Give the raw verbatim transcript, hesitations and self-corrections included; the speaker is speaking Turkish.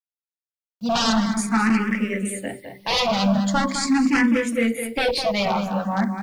Yine sahil kıyısı. Aynen. Çok kişinin kendi istatistiği içinde yazdığı var.